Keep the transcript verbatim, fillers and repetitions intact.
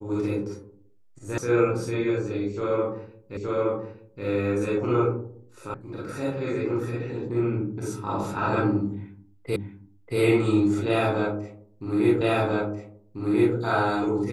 روبوتات زي السيارة الرئيسية، زي كيارا كيارا آه زي كونر. فتخيل حاجة زي كده، تخيل احنا الاتنين نصحى في عالم تاني، في لعبة، ونبقى لعبة ونبقى روبوتات.